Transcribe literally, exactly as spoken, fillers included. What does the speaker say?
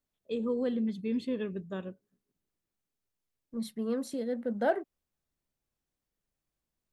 ايه هو اللي مش بيمشي غير بالضرب؟ مش بيمشي غير بالضرب.